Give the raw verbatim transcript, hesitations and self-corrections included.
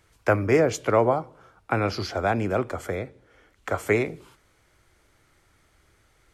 També es troba en el succedani del cafè, cafè